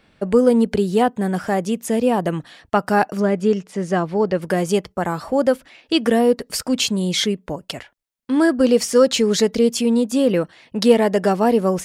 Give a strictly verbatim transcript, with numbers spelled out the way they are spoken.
Было неприятно находиться рядом, пока владельцы заводов, газет, пароходов играют в скучнейший покер. Мы были в Сочи уже третью неделю. Гера договаривался